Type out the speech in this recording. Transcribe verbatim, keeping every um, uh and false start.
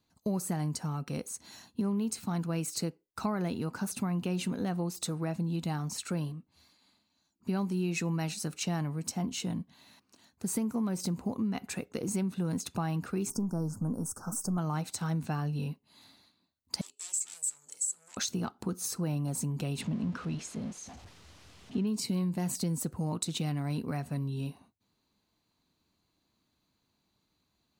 or selling targets, you'll need to find ways to correlate your customer engagement levels to revenue downstream. Beyond the usual measures of churn and retention, the single most important metric that is influenced by increased engagement is customer lifetime value. Take hands on this and watch the upward swing as engagement increases. You need to invest in support to generate revenue.